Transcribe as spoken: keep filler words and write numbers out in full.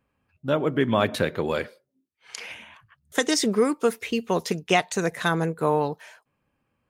That would be my takeaway. For this group of people to get to the common goal,